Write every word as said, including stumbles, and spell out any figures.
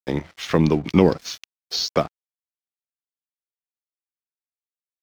from the north. Stop.